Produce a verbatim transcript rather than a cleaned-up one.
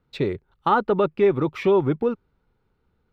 છે. આ તબક્કે વૃક્ષો વિપુલ